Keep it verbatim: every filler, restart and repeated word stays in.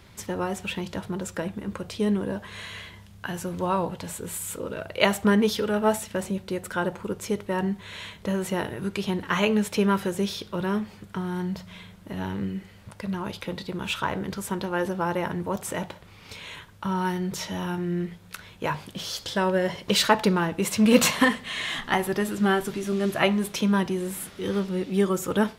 Wer weiß, wahrscheinlich darf man das gar nicht mehr importieren oder, also wow, das ist, oder erstmal nicht oder was, ich weiß nicht, ob die jetzt gerade produziert werden. Das ist ja wirklich ein eigenes Thema für sich, oder? Und ähm, genau, ich könnte dir mal schreiben. Interessanterweise war der an WhatsApp. Und ähm, ja, ich glaube, ich schreibe dir mal, wie es dem geht. Also das ist mal sowieso ein ganz eigenes Thema, dieses irre Virus, oder?